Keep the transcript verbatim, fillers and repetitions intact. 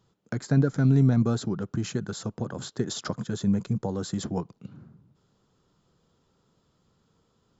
Extended family members would appreciate the support of state structures in making policies work.